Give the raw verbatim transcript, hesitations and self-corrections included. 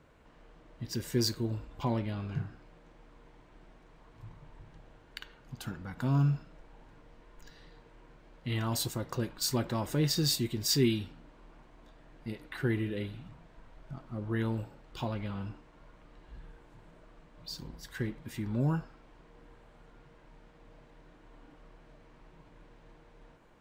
it's a physical polygon there. I'll turn it back on. And also if I click select all faces, you can see it created a, a real polygon. So let's create a few more.